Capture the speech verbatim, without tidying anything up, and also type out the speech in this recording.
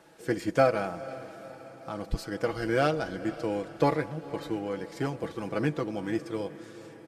Felicitar a, a nuestro secretario general, al Víctor Torres, ¿no?, por su elección, por su nombramiento como ministro